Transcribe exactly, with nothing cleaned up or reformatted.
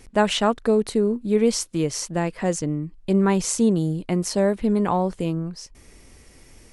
Thou shalt go to Eurystheus thy cousin, in Mycenae, and serve him in all things.